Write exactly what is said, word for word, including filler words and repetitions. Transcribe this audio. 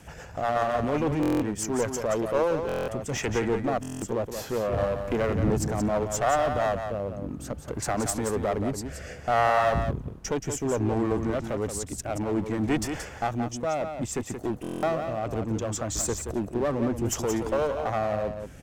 მოლოდინი სრულიად სხვა იყო, თუმცა შედეგებმა აბსოლუტურად პირადებიც გამაუცა და სამეცნიერო დარგიც. ჩვენთვის სულად მოულოდნელად, როგორც კი წარმოვიდგენდით, აღმოჩნდა ისეთი კულტურა, ადრებრინჯაოს ხანის ისეთი კულტურა, რომელიც უცხო იყო